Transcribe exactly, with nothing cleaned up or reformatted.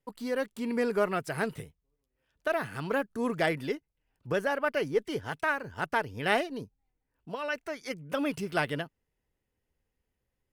रोकिएर किनमेल गर्न चाहन्थेँ तर हाम्रा टुर गाइडले बजारबाट यति हतार हतार हिँडाए नि मलाई त एकदमै ठिक लागेन।